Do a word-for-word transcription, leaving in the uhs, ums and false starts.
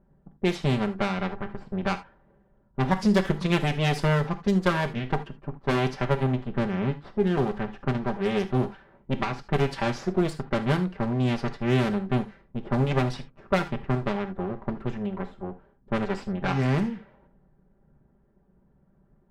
확대 시행한다라고 밝혔습니다. 확진자 급증에 대비해서 확진자와 밀접 접촉자의 자가격리 기간을 칠 일로 단축하는 것 외에도 이 마스크를 잘 쓰고 있었다면 격리에서 제외하는 등 이 격리 방식 추가 개편 방안도 검토 중인 것으로 전해졌습니다. 네.